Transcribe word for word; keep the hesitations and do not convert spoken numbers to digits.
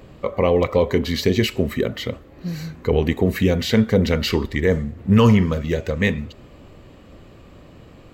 la paraula clau que existeix és confiança, mm-hmm. que vol dir confiança en que ens en sortirem, no immediatament.